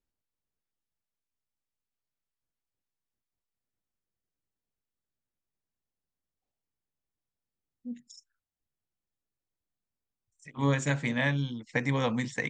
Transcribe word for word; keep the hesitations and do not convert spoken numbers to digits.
Sí, pues esa final fue tipo dos mil seis,